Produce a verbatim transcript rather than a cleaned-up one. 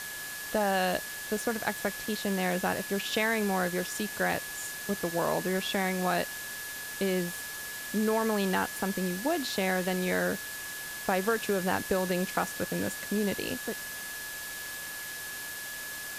the the sort of expectation there is that if you're sharing more of your secrets with the world, or you're sharing what is normally not something you would share, then you're, by virtue of that, building trust within this community. But